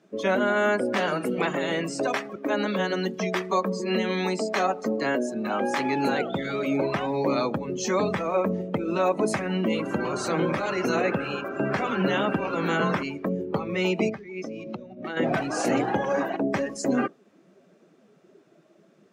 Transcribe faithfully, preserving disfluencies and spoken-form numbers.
Just now, take my hand, stop, I found the man on the jukebox, and then we start to dance. And I'm singing like, girl, you know I want your love. Your love was handmade for somebody like me. Come on now, follow my lead. I may be crazy, don't mind me. Say, boy, let's not